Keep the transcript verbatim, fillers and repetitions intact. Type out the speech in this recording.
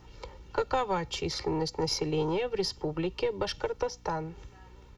Какова численность населения в Республике Башкортостан?